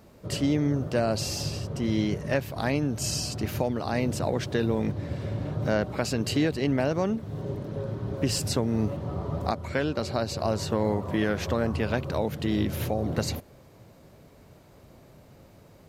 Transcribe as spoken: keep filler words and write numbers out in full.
Team, das die F eins, die Formel eins Ausstellung äh, präsentiert in Melbourne bis zum April. Das heißt also, wir steuern direkt auf die Form, das